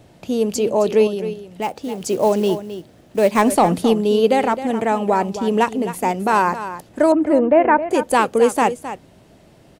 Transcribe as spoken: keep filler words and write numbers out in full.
ทีม Geodream และทีม Geonic โดยทั้งสองทีมนี้ได้รับเงินรางวัลทีมละ หนึ่งแสน บาทรวมถึงได้รับสิทธิ์จากบริษัท